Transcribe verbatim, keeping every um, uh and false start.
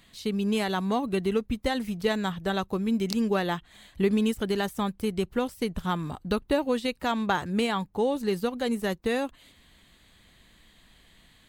cheminée à la morgue de l'hôpital Vidiana dans la commune de Lingwala. Le ministre de la Santé déplore ces drames. Docteur Roger Kamba met en cause les organisateurs